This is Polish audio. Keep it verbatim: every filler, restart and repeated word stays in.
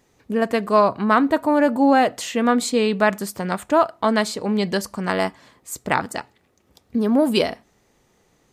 Dlatego mam taką regułę, trzymam się jej bardzo stanowczo, ona się u mnie doskonale sprawdza. Nie mówię,